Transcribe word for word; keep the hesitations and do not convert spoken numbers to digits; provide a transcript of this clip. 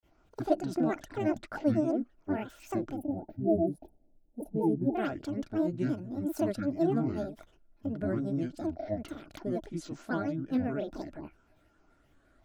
If it does not come out clean, or if something not used, it may be brightened by again inserting in the lathe and burning it in contact with a piece of fine emery paper.